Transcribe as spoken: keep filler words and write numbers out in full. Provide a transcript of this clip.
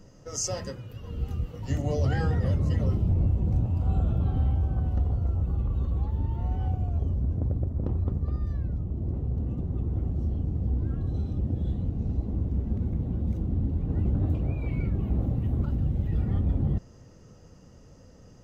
In a second, you will hear it and feel it.